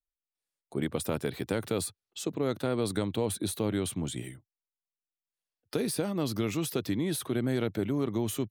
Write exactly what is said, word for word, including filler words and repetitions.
kurį pastatė architektas, suprojektavęs gamtos istorijos muziejų. Tai senas gražus statinys, kuriame yra pelių ir gausų